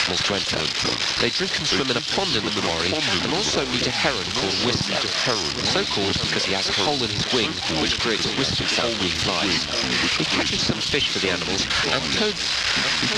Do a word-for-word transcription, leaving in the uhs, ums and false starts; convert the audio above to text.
More winter. They drink and swim in a pond in the quarry, and also meet a heron called Whistler, so called because he has a hole in his wing which creates a whistling sound when he flies. He catches some fish for the animals, and Toad